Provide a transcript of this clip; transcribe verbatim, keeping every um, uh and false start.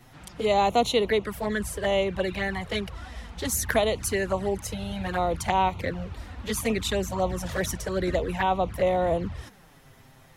Yeah, I thought she had a great performance today, but again, I think just credit to the whole team and our attack, and I just think it shows the levels of versatility that we have up there. And